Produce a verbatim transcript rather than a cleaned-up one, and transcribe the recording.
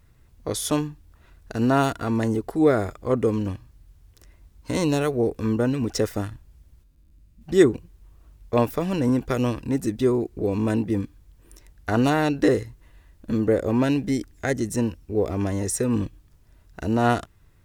ɔsom anaa amanyɔkuo a ɔdɔm no. Hɛn nyinara wɔ mmara no mu kyɛfa. Bio, ɔmfa ho na nyimpa no ne dze bio wɔ ɔman bi mu, anaa dɛ mbrɛ ɔman bi agye dzin wɔ amanyɔsɛm mu, anaa